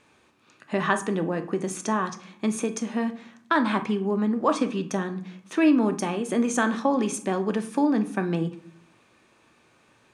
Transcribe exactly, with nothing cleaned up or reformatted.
Her husband awoke with a start and said to her, "Unhappy woman, what have you done? Three more days, and this unholy spell would have fallen from me."